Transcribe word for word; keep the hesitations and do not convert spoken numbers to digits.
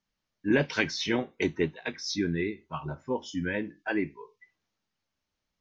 L'attraction était actionnée par la force humaine à l'époque.